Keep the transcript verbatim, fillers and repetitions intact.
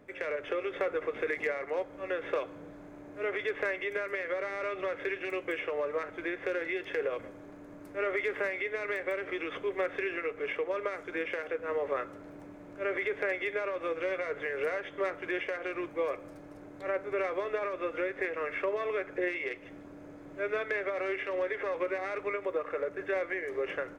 کرچالو صد فاصله گرما پانسا ترافیک سنگین در محور هراز مسیر جنوب به شمال محدوده سراحی چلاف. ترافیک سنگین در محور فیروزکوه مسیر جنوب به شمال محدوده شهر دماوند. ترافیک سنگین در آزادراه قزوین رشت محدوده شهر رودبار. تردد روان در آزادراه تهران شمال قطعه یک. ضمن محورهای شمالی فاقد هر گونه مداخلت جوی می باشند.